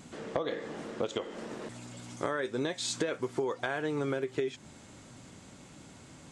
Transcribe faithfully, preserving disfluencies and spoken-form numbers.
Okay, let's go. Alright, the next step before adding the medication